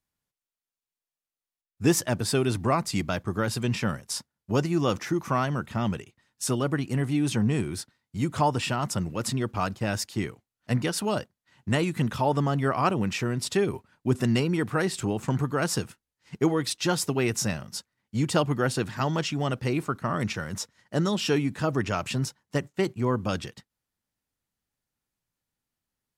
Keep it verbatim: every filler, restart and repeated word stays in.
This episode is brought to you by Progressive Insurance. Whether you love true crime or comedy, celebrity interviews or news, you call the shots on what's in your podcast queue. And guess what? Now you can call them on your auto insurance too with the Name Your Price tool from Progressive. It works just the way it sounds. You tell Progressive how much you want to pay for car insurance, and they'll show you coverage options that fit your budget.